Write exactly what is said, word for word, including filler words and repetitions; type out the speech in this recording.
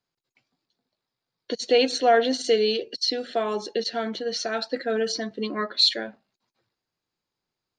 The state's largest city, Sioux Falls, is home to the South Dakota Symphony Orchestra.